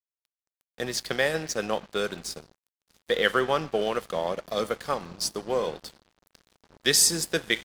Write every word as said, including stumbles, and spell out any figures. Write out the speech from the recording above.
And his commands are not burdensome, for everyone born of God overcomes the world. This is the victory